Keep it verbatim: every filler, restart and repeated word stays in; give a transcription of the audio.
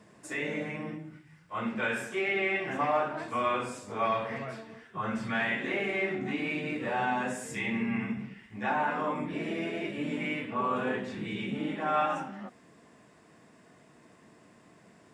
Sing, und das Gehen hat was gebracht und mein Leben wieder Sinn. Darum geh ich bald wieder.